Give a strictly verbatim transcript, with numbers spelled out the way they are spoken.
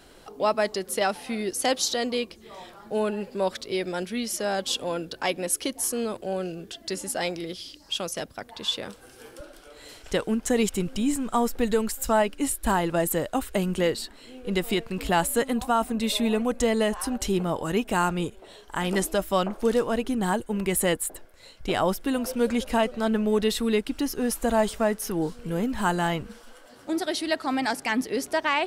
Arbeitet sehr viel selbstständig und macht eben ein Research und eigene Skizzen und das ist eigentlich schon sehr praktisch, ja. Der Unterricht in diesem Ausbildungszweig ist teilweise auf Englisch. In der vierten Klasse entwarfen die Schüler Modelle zum Thema Origami. Eines davon wurde original umgesetzt. Die Ausbildungsmöglichkeiten an der Modeschule gibt es österreichweit so nur in Hallein. Unsere Schüler kommen aus ganz Österreich.